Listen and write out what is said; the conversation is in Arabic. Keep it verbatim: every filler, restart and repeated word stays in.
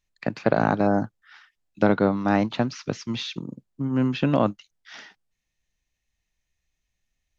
كانت فرقة على درجة مع عين شمس، بس مش م- مش النقط دي.